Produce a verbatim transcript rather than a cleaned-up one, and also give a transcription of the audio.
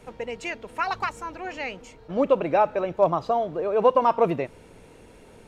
Benedito, fala com a Sandra urgente. Muito obrigado pela informação, eu, eu vou tomar providência.